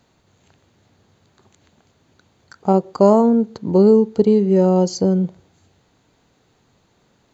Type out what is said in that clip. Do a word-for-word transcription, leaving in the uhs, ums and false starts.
аккаунт был привязан